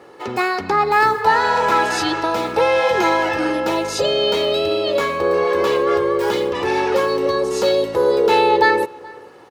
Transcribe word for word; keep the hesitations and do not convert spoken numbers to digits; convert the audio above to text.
だから私とても嬉しいよ。よろしくね。